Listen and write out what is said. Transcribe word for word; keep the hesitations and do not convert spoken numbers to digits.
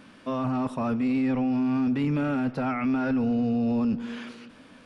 الله خبير بما تعملون